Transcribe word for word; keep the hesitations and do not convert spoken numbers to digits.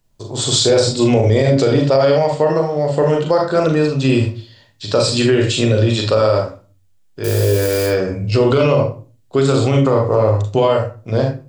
o sucesso dos momentos ali e tal. É uma forma, uma forma muito bacana mesmo de estar se divertindo ali, de estar jogando coisas ruins para o ar, né?